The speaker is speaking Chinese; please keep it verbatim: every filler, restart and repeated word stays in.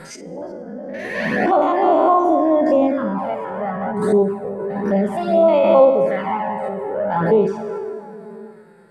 然后它这个公司就是今天让我非常非常不舒服，可能是因为公司实在太不舒服了吧，对。